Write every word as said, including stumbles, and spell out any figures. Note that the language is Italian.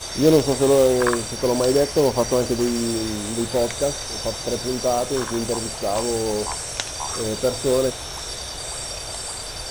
Io non so se, lo, se te l'ho mai detto, ma ho fatto anche dei, dei podcast, ho fatto tre puntate in cui intervistavo eh, persone